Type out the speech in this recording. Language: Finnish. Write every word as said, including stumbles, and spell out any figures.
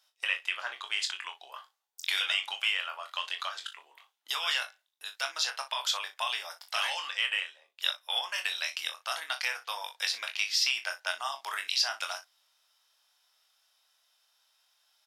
elettiin vähän niin kuin viisikymmentälukua. Kyllä. Niin kuin vielä, vaikka oltiin kahdeksankymmentäluvulla. Joo, ja tämmöisiä tapauksia oli paljon. Että tarin... on edelleenkin. Ja on edelleenkin jo. Tarina kertoo esimerkiksi siitä, että naapurin isäntä